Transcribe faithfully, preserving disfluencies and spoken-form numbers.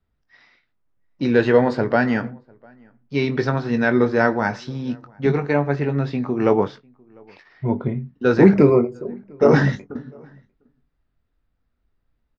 y los llevamos al baño. Y ahí empezamos a llenarlos de agua, así, yo creo que eran fácil unos cinco globos. Ok. Los Uy, dejamos todo eso. todo.